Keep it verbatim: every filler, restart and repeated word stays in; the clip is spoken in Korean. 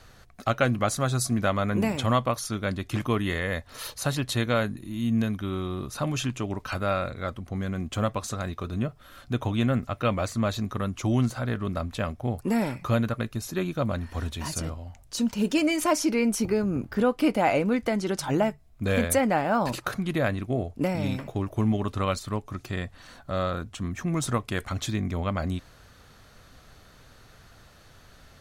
아까 이제 말씀하셨습니다만은 네. 전화 박스가 이제 길거리에 사실 제가 있는 그 사무실 쪽으로 가다가도 보면은 전화 박스가 하나 있거든요. 근데 거기는 아까 말씀하신 그런 좋은 사례로 남지 않고 네. 그 안에다가 이렇게 쓰레기가 많이 버려져 있어요. 맞아요. 지금 대개는 사실은 지금 그렇게 다 애물단지로 전락 네. 했잖아요. 특히 큰 길이 아니고 네. 이 골, 골목으로 들어갈수록 그렇게 어, 좀 흉물스럽게 방치되는 경우가 많이